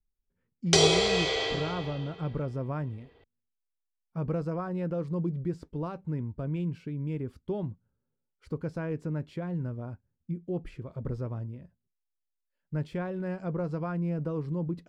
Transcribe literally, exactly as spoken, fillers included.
имеют право на образование. Образование должно быть бесплатным по меньшей мере в том, что касается начального и общего образования. Начальное образование должно быть